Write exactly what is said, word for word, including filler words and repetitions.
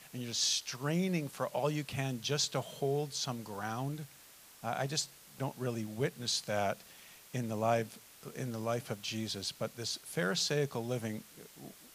and you're just straining for all you can just to hold some ground. Uh, I just don't really witness that in the life in the life of Jesus. But this Pharisaical living,